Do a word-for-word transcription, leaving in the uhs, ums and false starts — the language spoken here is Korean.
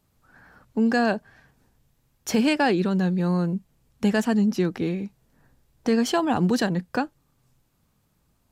뭔가 재해가 일어나면 내가 사는 지역에 내가 시험을 안 보지 않을까?